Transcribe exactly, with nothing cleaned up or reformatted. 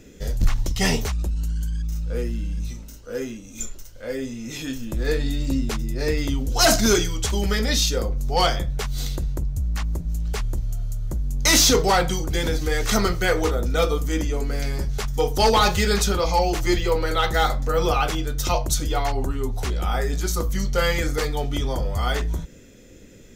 Gang. Hey, hey, hey, hey, hey. What's good, YouTube, man? It's your boy. It's your boy, Duke Dennis, man, coming back with another video, man. Before I get into the whole video, man, I got, bro, look, I need to talk to y'all real quick, alright? It's just a few things that ain't gonna be long, alright?